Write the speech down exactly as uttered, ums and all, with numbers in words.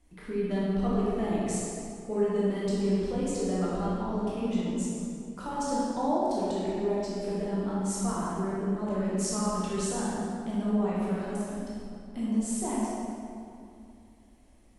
decreed them public thanks, ordered the men to give place to them upon all occasions, caused an altar to be erected for them on the spot where the mother had softened her son and the wife her husband, and the set